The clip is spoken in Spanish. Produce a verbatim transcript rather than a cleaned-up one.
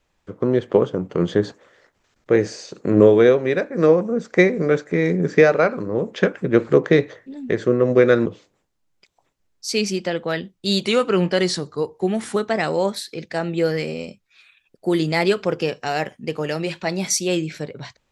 con mi esposa, entonces, pues no veo, mira, que no, no es que, no es que sea raro, ¿no? Chévere, yo creo que Mm. es un, un buen almuerzo. Sí, sí, tal cual. Y te iba a preguntar eso, co- ¿cómo fue para vos el cambio de culinario? Porque, a ver, de Colombia a España sí hay diferencia